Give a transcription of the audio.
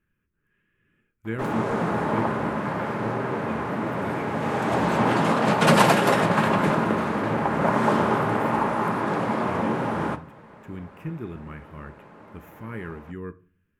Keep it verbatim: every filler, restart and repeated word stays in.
Therefore, to enkindle in my heart the fire of your